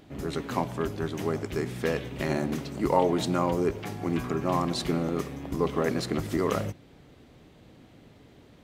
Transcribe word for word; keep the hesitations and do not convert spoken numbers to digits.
There's a comfort, there's a way that they fit, and you always know that when you put it on, it's gonna look right and it's gonna feel right.